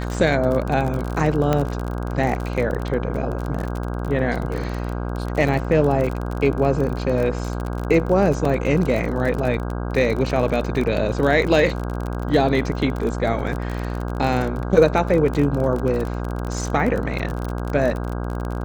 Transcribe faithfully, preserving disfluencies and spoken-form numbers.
So um, I loved that character development, you know. Yeah. And I feel like it wasn't just, it was like Endgame, right? Like, dang, what y'all about to do to us, right? Like, y'all need to keep this going. Um, because I thought they would do more with Spider-Man, but